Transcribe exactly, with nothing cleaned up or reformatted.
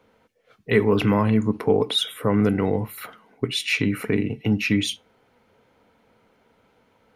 It was my reports from the north which chiefly induced